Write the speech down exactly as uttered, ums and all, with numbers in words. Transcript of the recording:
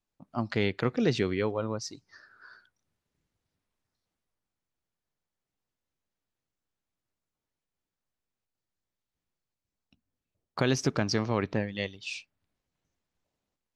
aunque creo que les llovió o algo así. ¿Cuál es tu canción favorita de Billie Eilish?